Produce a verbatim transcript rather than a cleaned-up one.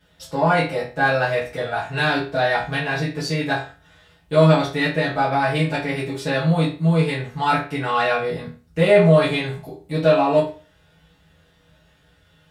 Ostoaikeet tällä hetkellä näyttää ja mennään sitten siitä jouhevasti eteenpäin vähän hintakehitykseen ja muihin markkina-ajaviin teemoihin, kun jutellaan lop-